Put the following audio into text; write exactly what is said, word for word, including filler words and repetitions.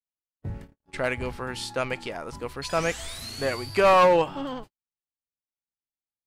Try to go for her stomach. Yeah, let's go for her stomach. There we go.